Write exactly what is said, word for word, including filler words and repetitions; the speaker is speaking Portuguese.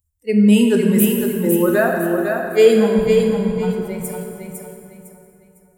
tremenda, tremenda do escritora, veio, veio, uma vivência, uma vivência,